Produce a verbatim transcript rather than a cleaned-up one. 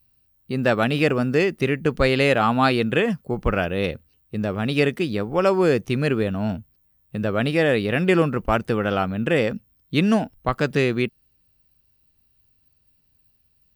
இந்த வணிகர் வந்து திருட்டு பயலே ராமா என்று கூப்பிடுறாரு. இந்த வணிகருக்கு எவ்வளவு திமிர் வேணும், இந்த வணிகர் இரண்டில் ஒன்று பார்த்து விடலாம் என்று இன்னும் பக்கத்து வீட்